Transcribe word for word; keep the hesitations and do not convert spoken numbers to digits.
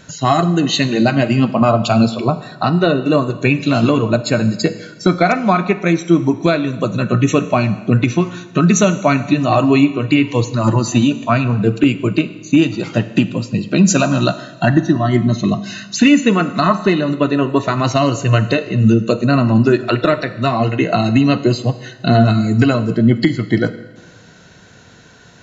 சார்ந்த விஷயங்கள் எல்லாமே அதிகமாக பண்ண ஆரம்பிச்சாங்கன்னு சொல்லலாம். அந்த இதில் வந்து பெயிண்ட்ல நல்ல ஒரு வளர்ச்சி அடைஞ்சிச்சு. So current market price to book value பார்த்தீங்கன்னா twenty four point twenty four twenty seven point three இந்த ROE twenty eight percent ROCE point one டெப்ட் equity CAGR thirty percentage paints எல்லாமே நல்லா அடிச்சு வாங்கிருக்குன்னு சொல்லலாம். ஸ்ரீ சிமெண்ட் நார்த் சைடில் வந்து பார்த்தீங்கன்னா ரொம்ப ஃபேமஸான ஒரு சிமெண்ட். இந்த பார்த்தீங்கன்னா நம்ம வந்து அல்ட்ராடெக் தான் ஆல்ரெடி அதிகமாக பேசுவோம் இதில் வந்துட்டு நிப்டி ஃபிஃப்டியில்.